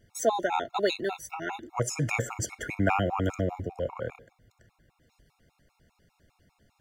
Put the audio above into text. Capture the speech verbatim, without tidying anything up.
sold out. Oh, wait, no, it's not. What's the difference between that one and the one below it?